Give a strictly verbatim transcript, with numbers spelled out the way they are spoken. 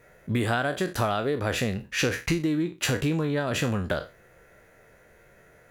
बिहाराचे थळावे भाशेन षष्ठी देवीक छठी मैया अशें म्हणटात.